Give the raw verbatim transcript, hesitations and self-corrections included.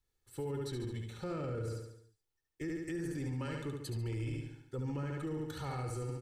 forward to, because it is the micro, to me, the microcosm